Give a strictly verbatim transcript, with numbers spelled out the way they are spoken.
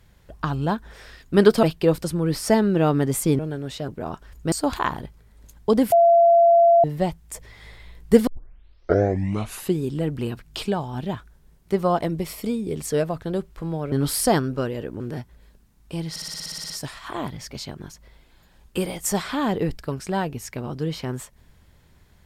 alla. Men då tar det oftast mår du sämre av medicinen och känner bra. Men så här. Och det var vet. Det var alla filer blev klara. Det var en befrielse och jag vaknade upp på morgonen och sen började det om det. Är det så här det ska kännas? Är det så här utgångsläget ska vara? Då det känns